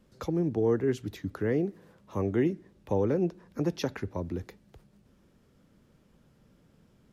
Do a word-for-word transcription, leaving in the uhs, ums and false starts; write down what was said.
common borders with Ukraine, Hungary, Poland and the Czech Republic.